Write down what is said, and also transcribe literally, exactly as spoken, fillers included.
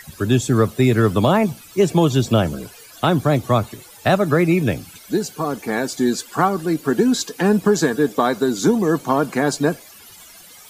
Producer of Theater of the Mind is Moses Neimer. I'm Frank Proctor. Have a great evening. This podcast is proudly produced and presented by the Zoomer Podcast Network.